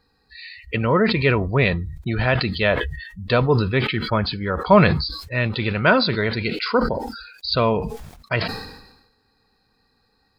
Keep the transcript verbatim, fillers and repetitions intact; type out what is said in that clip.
In order to get a win, you had to get double the victory points of your opponents, and to get a massacre, you have to get triple. So I